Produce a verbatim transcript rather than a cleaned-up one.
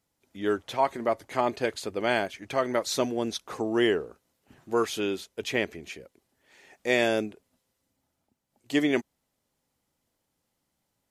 you're talking about the context of the match. You're talking about someone's career versus a championship. And giving him